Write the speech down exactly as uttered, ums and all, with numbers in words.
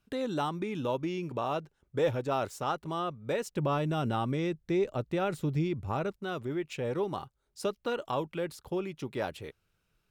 તે લાંબી લોબિઇંગ બાદ, બે હજાર સાત માં બેસ્ટ બાયના નામે, તે અત્યાર સુધી ભારતના વિવિધ શહેરોમાં, સત્તર આઉટલેટ્સ ખોલી ચૂક્યા છે.